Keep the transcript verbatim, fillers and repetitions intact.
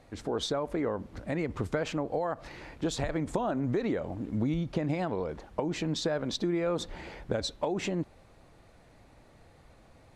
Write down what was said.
For a selfie or any professional or just having fun video, we can handle it. Ocean seven Studios, that's Ocean